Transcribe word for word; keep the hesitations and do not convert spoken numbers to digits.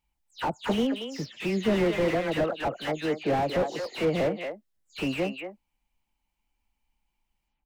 अपनी हिस्ट्री से रिलेटेड है, मतलब अपना जो इतिहास है उससे है, ठीक है।